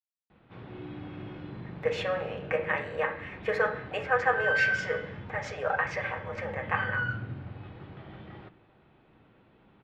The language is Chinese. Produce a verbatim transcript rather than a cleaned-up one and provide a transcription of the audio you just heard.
的修女跟她一样，就说临床上没有失智，但是有阿兹海默症的大脑。